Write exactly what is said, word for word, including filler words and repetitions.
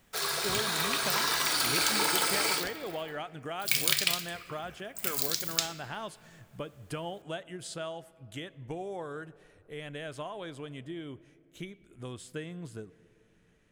Or in the meantime, listen to Good Catholic Radio while you're out in the garage working on that project or working around the house. But don't let yourself get bored. And as always, when you do, keep those things that